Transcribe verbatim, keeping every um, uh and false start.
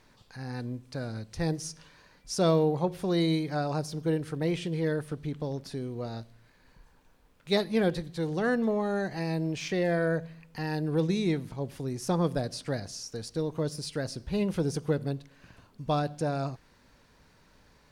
and uh, tents. So hopefully I'll have some good information here for people to uh, get, you know, to, to learn more and share and relieve, hopefully, some of that stress. There's still, of course, the stress of paying for this equipment, but uh,